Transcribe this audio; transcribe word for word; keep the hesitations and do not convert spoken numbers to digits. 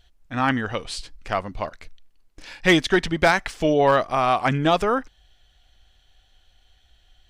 and I'm your host, Calvin Park. Hey, it's great to be back for uh, another